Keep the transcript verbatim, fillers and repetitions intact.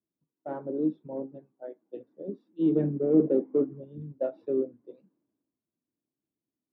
families more than five places, even though they could mean the same thing.